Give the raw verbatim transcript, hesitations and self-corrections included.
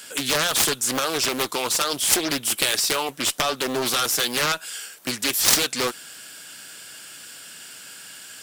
Hier, ce dimanche, je me concentre sur l'éducation, puis je parle de nos enseignants, puis le déficit, là.